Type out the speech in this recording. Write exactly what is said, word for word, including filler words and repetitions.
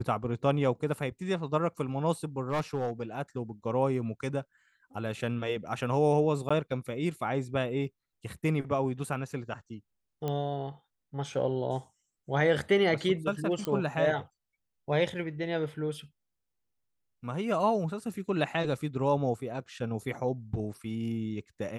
بتاع بريطانيا وكده، فهيبتدي يتدرج في المناصب بالرشوة وبالقتل وبالجرايم وكده، علشان ما يبقى عشان هو هو صغير كان فقير، فعايز بقى ايه، يختني بقى ويدوس على الناس اللي تحتيه. اه ما شاء الله. وهيغتني بس اكيد مسلسل فيه بفلوسه كل وبتاع، حاجة. وهيخرب الدنيا بفلوسه. ما هي اه مسلسل فيه كل حاجة، فيه دراما وفيه اكشن وفيه حب وفيه اكتئاب